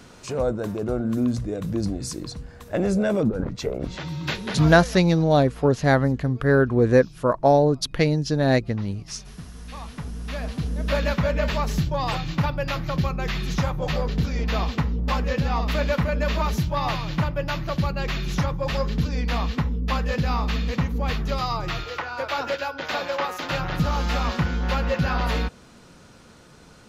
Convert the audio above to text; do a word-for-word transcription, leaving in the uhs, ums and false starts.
sure that they don't lose their businesses. And it's never going to change. Nothing in life worth having compared with it for all its pains and agonies.